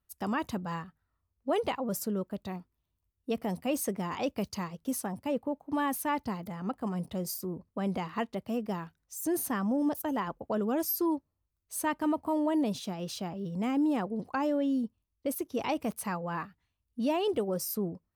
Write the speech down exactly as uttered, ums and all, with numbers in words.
kamata ba, wanda a wasu lokutan yakan kai su ga aikata kisan kai ko kuma sata da makamantansu, wanda har ta kai ga sun samu matsala a ƙwaƙwalwarsu sakamakon wannan shaye-shaye na miyagun ƙwayoyi da suke aikatawa, yayin da wasu